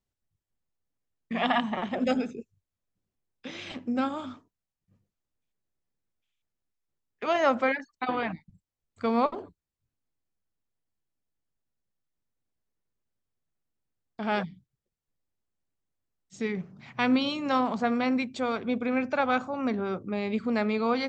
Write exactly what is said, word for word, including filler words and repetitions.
Entonces, no. Bueno, pero eso está bueno. ¿Cómo? Ajá, sí. A mí no, o sea, me han dicho, mi primer trabajo me lo me dijo un amigo, oye,